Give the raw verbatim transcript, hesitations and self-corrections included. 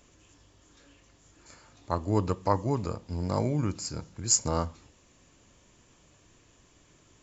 Погода, погода, но на улице весна.